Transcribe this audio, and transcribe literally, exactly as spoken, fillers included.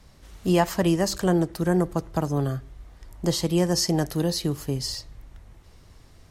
Hi ha ferides que la natura no pot perdonar; deixaria de ser natura si ho fes.